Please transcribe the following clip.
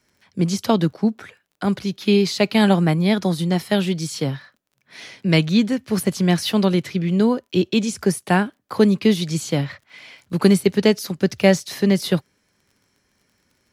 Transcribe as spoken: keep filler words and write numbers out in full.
mais d'histoires de couple, impliqués chacun à leur manière dans une affaire judiciaire. Ma guide pour cette immersion dans les tribunaux est Edith Costa, chroniqueuse judiciaire. Vous connaissez peut-être son podcast Fenêtre sur